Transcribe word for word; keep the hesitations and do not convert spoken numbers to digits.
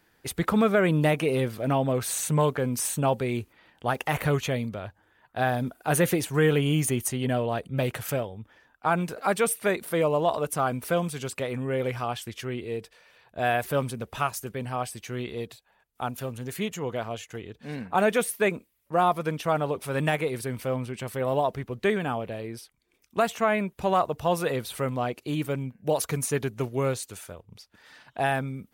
it's become a very negative and almost smug and snobby, like, echo chamber, um, as if it's really easy to, you know, like, make a film. And I just th- feel a lot of the time films are just getting really harshly treated. Uh, films in the past have been harshly treated, and films in the future will get harshly treated. Mm. And I just think, rather than trying to look for the negatives in films, which I feel a lot of people do nowadays, let's try and pull out the positives from, like, even what's considered the worst of films. Um,